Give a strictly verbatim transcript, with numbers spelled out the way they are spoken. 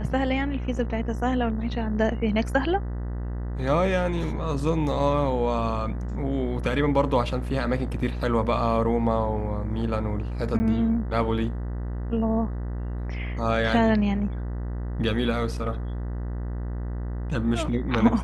سهلة يعني الفيزا بتاعتها سهلة والمعيشة عندها في هناك سهلة؟ اه يعني اظن اه و... وتقريبا برضو عشان فيها اماكن كتير حلوه بقى، روما وميلان والحتت دي، امم. نابولي. الله. اه يعني فعلا يعني. جميله قوي الصراحه. طب مش ن- ما